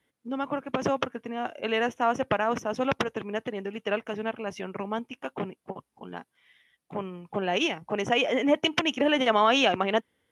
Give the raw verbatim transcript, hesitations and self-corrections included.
no me acuerdo qué pasó, porque él, tenía, él era, estaba separado, estaba solo, pero termina teniendo literal casi una relación romántica con, con, con, la, con, con la I A. Con esa I A. En ese tiempo ni siquiera se le llamaba I A, imagínate